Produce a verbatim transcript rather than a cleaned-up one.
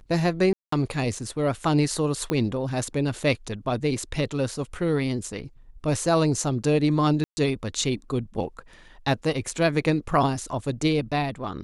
There have been some cases where a funny sort of swindle has been effected by these peddlers of pruriency, by selling some dirty-minded dupe a cheap good book, at the extravagant price of a dear bad one.